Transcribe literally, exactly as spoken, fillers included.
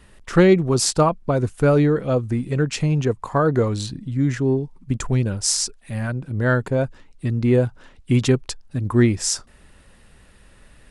Trade was stopped by the failure of the interchange of cargoes usual between us and America, India, Egypt, and Greece.